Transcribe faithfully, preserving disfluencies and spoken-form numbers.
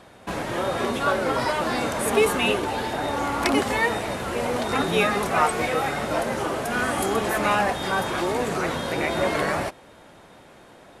Excuse me. Can I get there? Thank you. I think I can.